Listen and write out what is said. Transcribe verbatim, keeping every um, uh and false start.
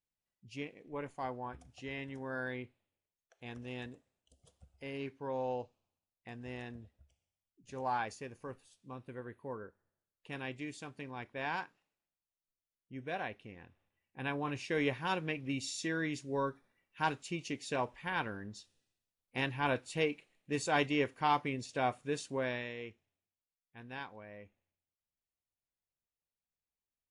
Jan what if I want January and then April and then July, say the first month of every quarter? Can I do something like that? You bet I can. And I want to show you how to make these series work, how to teach Excel patterns, and how to take this idea of copying stuff this way and that way